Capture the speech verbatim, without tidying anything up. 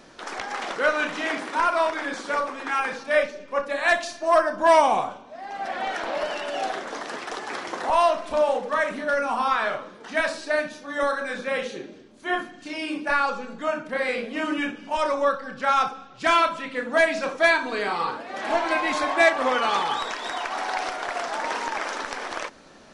Privilege not only to sell in the United States, but to export abroad. All told, right here in Ohio, just since reorganization, fifteen thousand good-paying union auto worker jobs, jobs you can raise a family on, live in a decent neighborhood on.